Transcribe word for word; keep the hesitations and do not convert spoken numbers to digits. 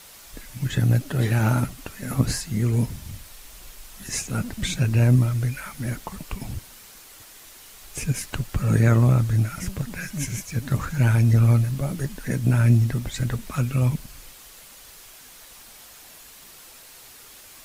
Můžeme to já, tu jeho sílu vyslat předem, aby nám jako tu cestu projelo, aby nás po té cestě to chránilo, nebo aby to jednání dobře dopadlo.